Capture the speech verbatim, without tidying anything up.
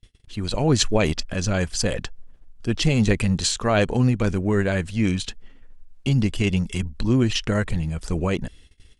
He was always white, as I've said. The change I can describe only by the word I've used, indicating a bluish darkening of the whiteness.